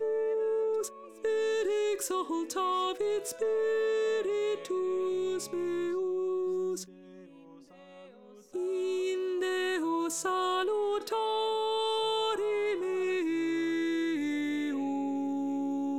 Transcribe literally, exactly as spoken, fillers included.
et exaltavit Spiritus meus, in Deo salutar.